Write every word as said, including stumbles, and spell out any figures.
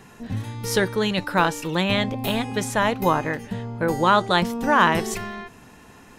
Circling across land and beside water where wildlife thrives,